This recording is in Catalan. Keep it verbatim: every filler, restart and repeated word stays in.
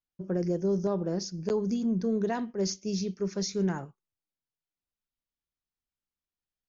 aparellador d'obres gaudint d'un gran prestigi professional.